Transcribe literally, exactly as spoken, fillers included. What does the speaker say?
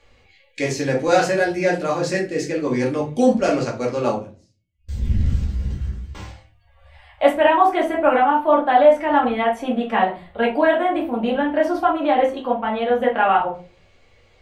que se le pueda hacer al día el trabajo decente es que el gobierno cumpla los acuerdos laborales. Esperamos que este programa fortalezca la unidad sindical. Recuerden difundirlo entre sus familiares y compañeros de trabajo.